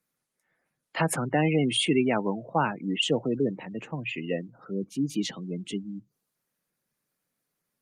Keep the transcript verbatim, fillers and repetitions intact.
他曾担任叙利亚文化与社会论坛的创始人和积极成员之一。